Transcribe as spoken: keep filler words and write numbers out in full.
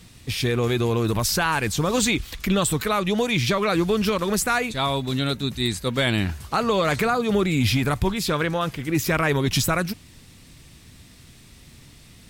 Lo vedo, lo vedo passare, insomma così. Il nostro Claudio Morici. Ciao Claudio, buongiorno, come stai? Ciao, buongiorno a tutti, sto bene. Allora, Claudio Morici, tra pochissimo avremo anche Cristian Raimo che ci sta raggiungendo.